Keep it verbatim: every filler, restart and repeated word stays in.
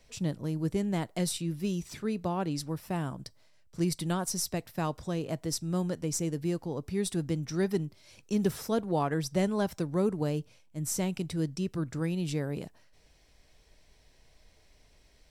Fortunately, within that S U V, three bodies were found. Police do not suspect foul play at this moment. They say the vehicle appears to have been driven into floodwaters, then left the roadway and sank into a deeper drainage area.